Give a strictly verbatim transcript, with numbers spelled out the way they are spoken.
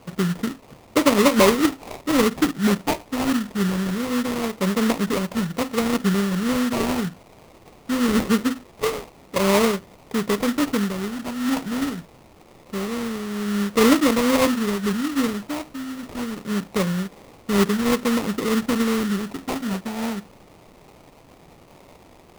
của tình chị. Tức là lúc đấy lúc đấy chị bật tắt lên thì nó nhắn nhanh ra, còn con bạn chị là thẳng tắt ra thì nó nhắn nhanh ra. Ờ, thì cái confession đấy đăng muộn ấy. Thế cái lúc mà đăng lên thì nó đúng gì khác, một kiểu ngày thứ hai con bạn chị lên chân lên thì nó cũng tắt nó ra.